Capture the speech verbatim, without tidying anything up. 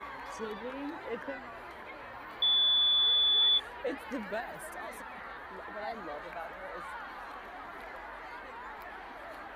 Swimming, it's a, it's the best. Also, what I love about her is